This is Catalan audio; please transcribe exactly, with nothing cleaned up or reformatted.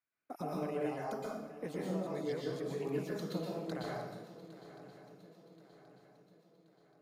La marinata és un dels nivells de moviment de tot el contrari.